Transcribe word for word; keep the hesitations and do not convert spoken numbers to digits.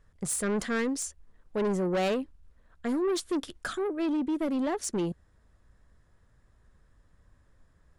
And sometimes, when he's away, I almost think it can't really be that he loves me.